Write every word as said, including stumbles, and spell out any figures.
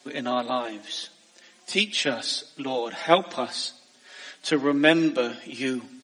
in our lives. Teach us, Lord, help us to remember you.